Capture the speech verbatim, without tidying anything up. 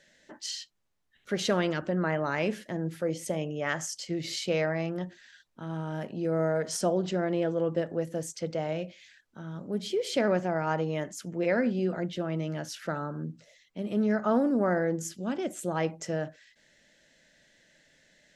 for showing up in my life and for saying yes to sharing uh, your soul journey a little bit with us today. Uh, would you share with our audience where you are joining us from, and in your own words, what it's like to